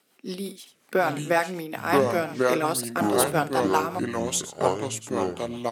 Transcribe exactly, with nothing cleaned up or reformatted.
lide børn, hverken mine egne børn, eller også andres børn, der larmer. Eller også andres børn, der larmer.